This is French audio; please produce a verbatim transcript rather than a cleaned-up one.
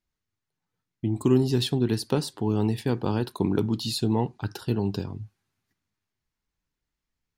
Une colonisation de l'espace pourrait en effet apparaître comme l'aboutissement à très long terme.